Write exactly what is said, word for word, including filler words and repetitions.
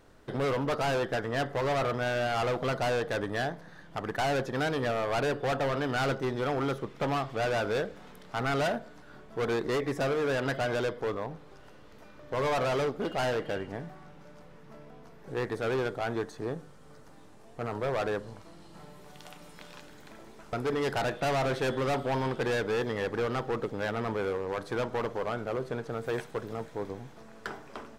ரொம்ப காய வைக்காதீங்க, புகை வர அளவுக்குலாம் காய வைக்காதீங்க. அப்படி காய வச்சிங்கன்னா நீங்கள் வரைய போட்ட உடனே மேலே தீஞ்சிடும், உள்ளே சுத்தமாக வேகாது. அதனால் ஒரு எயிட்டி சதவீதம் எண்ணெய் காய்ஞ்சாலே போதும், புகை வர்ற அளவுக்கு காய வைக்காதீங்க. எயிட்டி சதவீதம் காஞ்சிடுச்சு. இப்போ நம்ம வடைய போகிறோம். வந்து நீங்கள் கரெக்டாக வர ஷேப்பில் தான் போடணுன்னு கிடையாது, நீங்கள் எப்படி வேணால் போட்டுக்கோங்க. ஏன்னா நம்ம இதை உடச்சி தான் போட போகிறோம். இந்த அளவு சின்ன சின்ன சைஸ் போட்டிங்கன்னா போதும்.